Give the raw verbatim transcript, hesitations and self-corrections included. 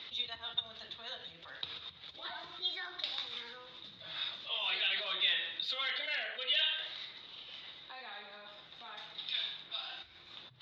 you to help him with the toilet paper. What? He's okay now. Oh, I gotta go again. Sora, come here, would ya? I gotta go. Bye.